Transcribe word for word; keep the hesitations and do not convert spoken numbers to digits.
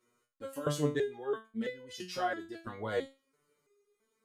The first one didn't work. Maybe we should try it a different way.